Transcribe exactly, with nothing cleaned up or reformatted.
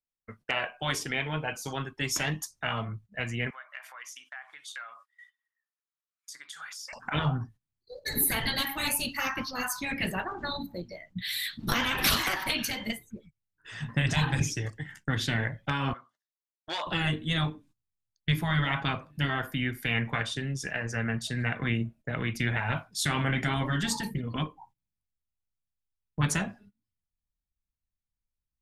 that Boyz two Man one, that's the one that they sent um, as the F Y C package, so it's a good choice. Um, they didn't send an F Y C package last year, because I don't know if they did, but I'm glad they did this year. They did this year, for sure. Um, well, uh, you know, before we wrap up, there are a few fan questions, as I mentioned, that we that we do have. So I'm going to go over just a few of them. What's that?